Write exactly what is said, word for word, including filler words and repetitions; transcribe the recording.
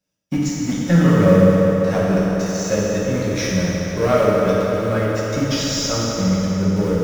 It's the aeroplane tablet, said the Englishman, proud that he might teach something to the boy.